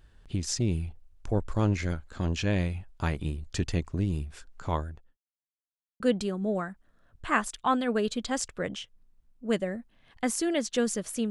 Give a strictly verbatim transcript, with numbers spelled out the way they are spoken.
Ici, pour prendre congé, that is, to take leave, card. Good deal more passed on their way to Testbridge, whither, as soon as Joseph seemed